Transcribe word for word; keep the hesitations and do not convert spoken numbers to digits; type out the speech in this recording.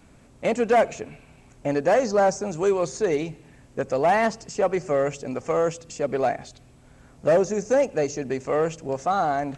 Introduction. In today's lessons, we will see that the last shall be first and the first shall be last. Those who think they should be first will find